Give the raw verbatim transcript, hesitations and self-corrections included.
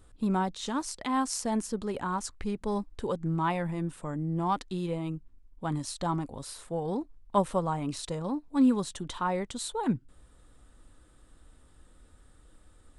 He might just as sensibly ask people to admire him for not eating when his stomach was full, or for lying still when he was too tired to swim.